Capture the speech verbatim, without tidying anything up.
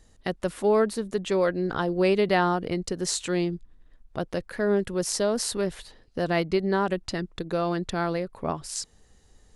At the fords of the Jordan I waded out into the stream, but the current was so swift that I did not attempt to go entirely across.